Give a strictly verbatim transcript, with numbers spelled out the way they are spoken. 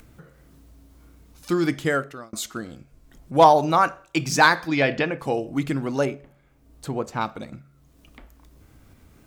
through the character on screen. While not exactly identical, we can relate to what's happening.